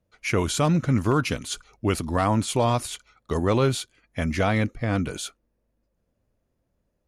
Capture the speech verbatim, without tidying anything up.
show some convergence with ground sloths, gorillas, and giant pandas.